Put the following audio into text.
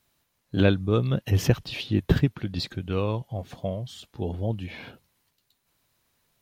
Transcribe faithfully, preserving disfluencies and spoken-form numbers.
L'album est certifié triple disque d'or en France pour vendus.